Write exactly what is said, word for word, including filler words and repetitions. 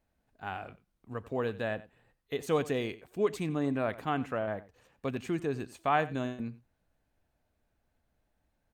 uh, reported that, it, so it's a fourteen million dollars contract, but the truth is it's five million dollars